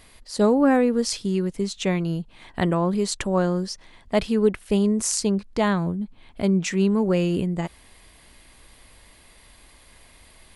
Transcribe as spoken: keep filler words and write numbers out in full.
So weary was he with his journey and all his toils that he would fain sink down and dream away in that